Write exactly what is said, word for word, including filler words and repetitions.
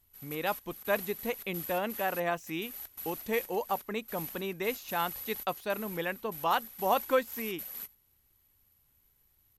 ਮੇਰਾ ਪੁੱਤਰ ਜਿੱਥੇ ਇੰਟਰਨ ਕਰ ਰਿਹਾ ਸੀ, ਉੱਥੇ ਉਹ ਆਪਣੀ ਕੰਪਨੀ ਦੇ ਸ਼ਾਂਤਚਿੱਤ ਅਫ਼ਸਰ ਨੂੰ ਮਿਲਣ ਤੋਂ ਬਾਅਦ ਬਹੁਤ ਖੁਸ਼ ਸੀ।